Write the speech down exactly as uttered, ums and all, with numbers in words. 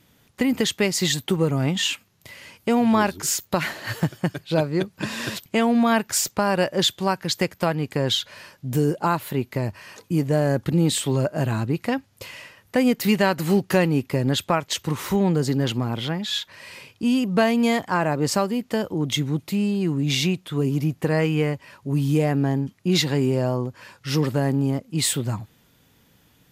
trinta espécies de tubarões. É um mar que separa... Já viu? É um mar que separa as placas tectónicas de África e da Península Arábica. Tem atividade vulcânica nas partes profundas e nas margens e banha a Arábia Saudita, o Djibouti, o Egito, a Eritreia, o Iémen, Israel, Jordânia e Sudão.